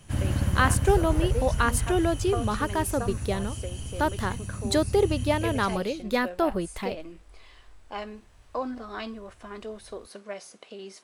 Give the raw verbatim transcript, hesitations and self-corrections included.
Astronomy ଓ astrology ମହାକାଶ ବିଜ୍ଞାନ ତଥା ଜ୍ୟୋତିର୍ବିଜ୍ଞାନ ନାମରେ ଜ୍ଞାତ ହୋଇଥାଏ।